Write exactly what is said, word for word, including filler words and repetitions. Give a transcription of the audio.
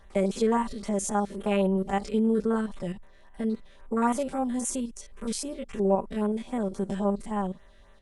Then she laughed at herself again with that inward laughter, and, rising from her seat, proceeded to walk down the hill to the hotel.